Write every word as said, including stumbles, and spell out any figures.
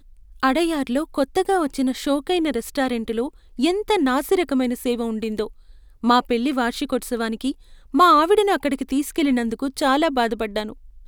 అడయార్లో కొత్తగా వచ్చిన షోకైన రెస్టారెంటులో ఎంత నాసిరకమైన సేవ ఉండిందో. మా పెళ్లి వార్షికోత్సవానికి మా ఆవిడను అక్కడికి తీసుకెళ్లినందుకు చాలా బాధపడ్డాను.